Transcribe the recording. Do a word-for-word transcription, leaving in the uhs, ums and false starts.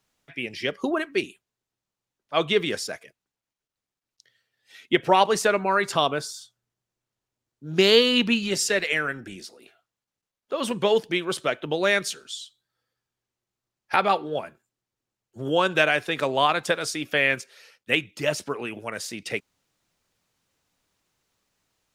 championship, who would it be? I'll give you a second. You probably said Amari Thomas. Maybe you said Aaron Beasley. Those would both be respectable answers. How about one? One that I think a lot of Tennessee fans, they desperately want to see take